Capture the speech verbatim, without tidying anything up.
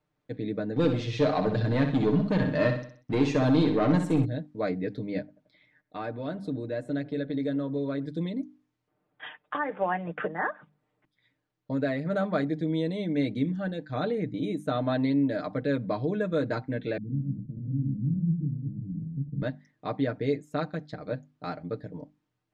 පිළිබඳව විශේෂ අවධානයක් යොමු කරන දේශානි රණසිංහ වෛද්‍යතුමිය. ආයුබෝවන් සුබෝදෑසනක් කියලා පිළිගන්න ඔබ වෛද්‍යතුමියනි. ආයුබෝවන් නිපුණ. හොඳයි එහෙනම් වෛද්‍යතුමියනි මේ ගිම්හන කාලයේදී සාමාන්‍යයෙන් අපට බහුලව දක්නට ලැබෙන අපි අපේ සාකච්ඡාව ආරම්භ කරමු.